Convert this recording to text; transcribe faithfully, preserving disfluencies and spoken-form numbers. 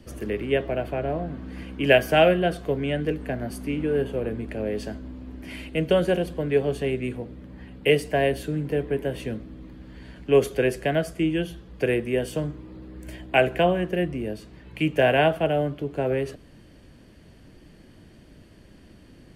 Pastelería para Faraón, y las aves las comían del canastillo de sobre mi cabeza. Entonces respondió José y dijo: esta es su interpretación. Los tres canastillos, tres días son. Al cabo de tres días, quitará a Faraón tu cabeza